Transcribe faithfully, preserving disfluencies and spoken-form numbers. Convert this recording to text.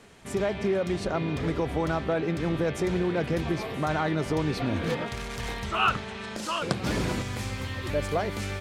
Direkt hier mich am Mikrofon habe, weil in ungefähr zehn Minuten erkennt mich mein eigener Sohn nicht mehr. That's life.